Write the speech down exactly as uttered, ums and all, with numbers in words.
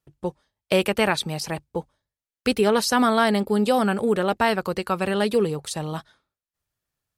reppu, eikä teräsmiesreppu. Piti olla samanlainen kuin Joonan uudella päiväkotikaverilla Juliuksella.